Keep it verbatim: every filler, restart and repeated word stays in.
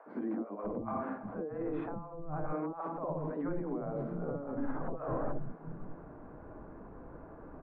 Ich habe einen Master of the Universe.